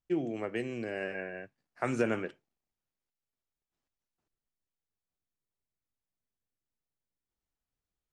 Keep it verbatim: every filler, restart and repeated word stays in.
وما بين آه، حمزة نمرة.